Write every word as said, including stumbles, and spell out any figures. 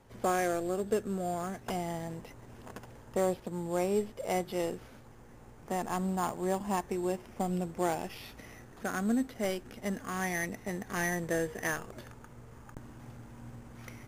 fire a little bit more, and there are some raised edges that I'm not real happy with from the brush. So I'm going to take an iron and iron those out.